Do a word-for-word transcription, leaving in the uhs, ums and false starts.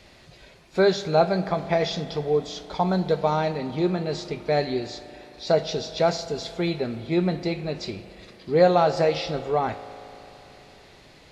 First, love and compassion towards common divine and humanistic values such as justice, freedom, human dignity, realization of right,